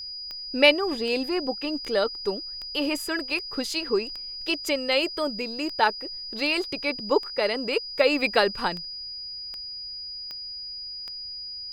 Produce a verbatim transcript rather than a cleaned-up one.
ਮੈਨੂੰ railway booking clerk ਤੋਂ ਇਹ ਸੁਣ ਕੇ ਖੁਸ਼ੀ ਹੋਈ ਕੀ ਚੇਨੱਈ ਤੋਂ ਦਿੱਲੀ ਤੱਕ ਰੇਲ ਟਿਕਟ ਬੁੱਕ ਕਰਨ ਦੇ ਕਈ ਵਿਕਲਪ ਹਨ।